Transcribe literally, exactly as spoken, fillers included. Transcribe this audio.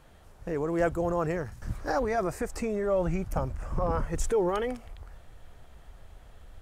Hey, what do we have going on here? Yeah, we have a fifteen year old heat pump. Uh, it's still running.